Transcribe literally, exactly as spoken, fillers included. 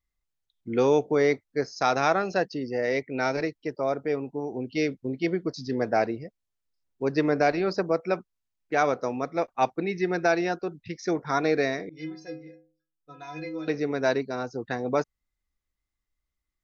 लोगों को एक साधारण सा चीज है, एक नागरिक के तौर पे उनको उनकी उनकी भी कुछ जिम्मेदारी है। वो जिम्मेदारियों से मतलब क्या बताऊं, मतलब अपनी जिम्मेदारियां तो ठीक से उठा नहीं रहे हैं, ये भी सही है। तो नागरिक वाली जिम्मेदारी कहाँ से उठाएंगे? बस